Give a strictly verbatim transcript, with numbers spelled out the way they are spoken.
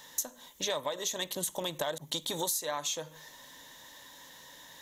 E já vai deixando aqui nos comentários o que, que você acha